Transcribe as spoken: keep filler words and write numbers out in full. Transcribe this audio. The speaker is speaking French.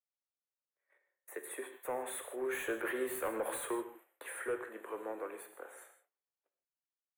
Cette substance rouge se brise en morceaux qui flottent librement dans l'espace.